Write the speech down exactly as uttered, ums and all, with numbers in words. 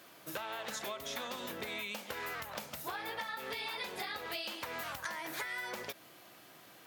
That is what you'll be. What about Finn and Dumpy? I'm happy.